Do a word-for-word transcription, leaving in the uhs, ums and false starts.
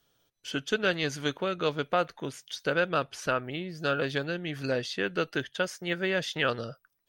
Przyczynę niezwykłego wypadku z czterema psami znalezionymi w lesie dotychczas nie wyjaśniono